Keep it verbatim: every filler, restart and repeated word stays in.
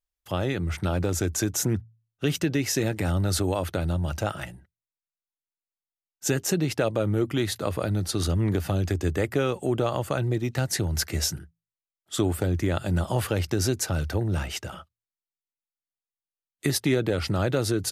Frei im Schneidersitz sitzen, richte dich sehr gerne so auf deiner Matte ein. Setze dich dabei möglichst auf eine zusammengefaltete Decke oder auf ein Meditationskissen. So fällt dir eine aufrechte Sitzhaltung leichter. Ist dir der Schneidersitz